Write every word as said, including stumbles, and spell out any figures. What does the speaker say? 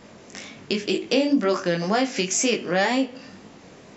If it ain't broken, why fix it, right?